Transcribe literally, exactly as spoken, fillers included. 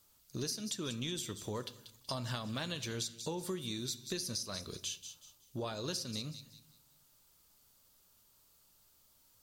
Listen to a news report on how managers overuse business language. While listening,